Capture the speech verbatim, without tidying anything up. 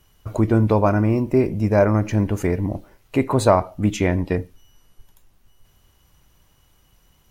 Poi tentò vanamente di dare un accento fermo: – Che cos'ha, Viciente?